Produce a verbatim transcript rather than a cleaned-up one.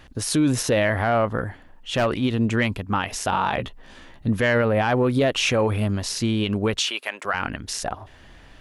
The soothsayer, however, shall eat and drink at my side, and verily I will yet show him a sea in which he can drown himself.